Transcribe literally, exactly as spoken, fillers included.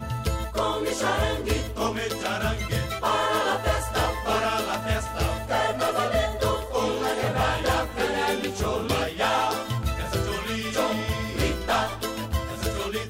Come charangue, come charangue, para la festa, para la festa, carnavalendo con la guerrilla, Felice Cholaya, esa Cholita, esa Cholita.